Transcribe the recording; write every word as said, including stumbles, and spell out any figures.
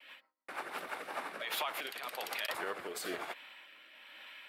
Are you flying through the catapult, okay? You're a pussy.